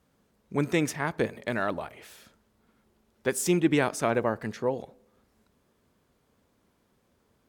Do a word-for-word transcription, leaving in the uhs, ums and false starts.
when things happen in our life that seem to be outside of our control.